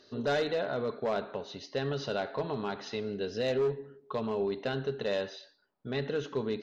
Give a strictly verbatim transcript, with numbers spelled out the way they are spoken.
D'aire evacuat pel sistema serà com a màxim de zero coma vuitanta-tres metres cúbics